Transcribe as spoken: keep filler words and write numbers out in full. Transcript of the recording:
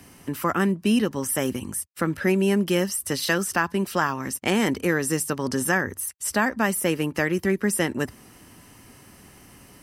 And for unbeatable savings, from premium gifts to show-stopping flowers and irresistible desserts, start by saving thirty-three percent with